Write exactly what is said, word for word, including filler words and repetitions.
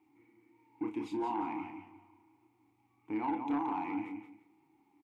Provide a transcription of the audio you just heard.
with this lie. They all die